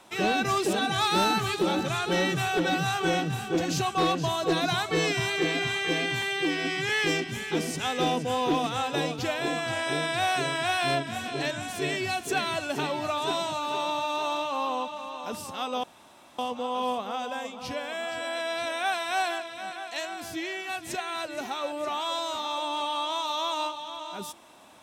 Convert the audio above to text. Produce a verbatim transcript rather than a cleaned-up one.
یروشلامی فخرم اینه به همه که شما مادرمی. السلام علیک انسیت الهورا، السلام علیک انسیت الهورا.